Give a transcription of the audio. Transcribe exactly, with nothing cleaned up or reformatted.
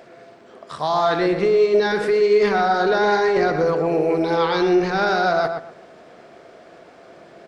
خالدين فيها لا يبغون عنها